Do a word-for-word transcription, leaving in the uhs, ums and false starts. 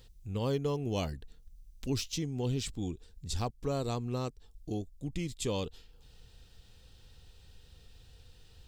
নয় নং ওয়ার্ড, পশ্চিম মহেশপুর, ঝাপড়া রামনাথ ও কুটিরচর